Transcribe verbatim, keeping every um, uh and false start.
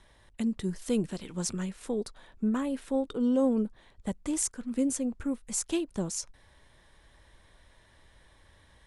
And to think that it was my fault, my fault alone, that this convincing proof escaped us.